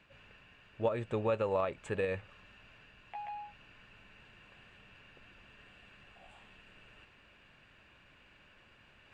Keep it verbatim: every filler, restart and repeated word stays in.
What is the weather like today?